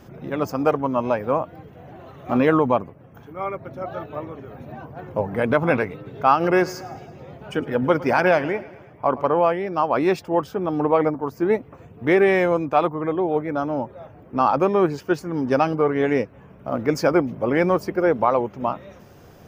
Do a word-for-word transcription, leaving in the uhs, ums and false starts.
ಹೇಳೋ ಸಂದರ್ಭನಲ್ಲ ಇದು, ನಾನು ಹೇಳಬಾರ್ದು. ಚುನಾವಣಾ ಪ್ರಚಾರದಲ್ಲಿ ಪಾಲ್ಗೊಂಡಿದ್ದಾರೆ. ಓಕೆ, ಡೆಫಿನೆಟಾಗಿ ಕಾಂಗ್ರೆಸ್ ಚು ಅಭ್ಯರ್ಥಿ ಯಾರೇ ಆಗಲಿ ಅವ್ರ ಪರವಾಗಿ ನಾವು ಹೈಯೆಸ್ಟ್ ವೋಟ್ಸು ನಮ್ಮ ಮುಳಬಾಗಿಲನ್ನು ಕೊಡಿಸ್ತೀವಿ. ಬೇರೆ ಒಂದು ತಾಲೂಕುಗಳಲ್ಲೂ ಹೋಗಿ ನಾನು ನಾ ಅದನ್ನು ಎಸ್ಪೆಷಲಿ ನಮ್ಮ ಜನಾಂಗದವ್ರಿಗೆ ಹೇಳಿ ಗೆಲ್ಲಿಸಿ, ಅದು ಬಲಗೈನವ್ರು ಸಿಕ್ಕಿದ್ರೆ ಭಾಳ ಉತ್ತಮ.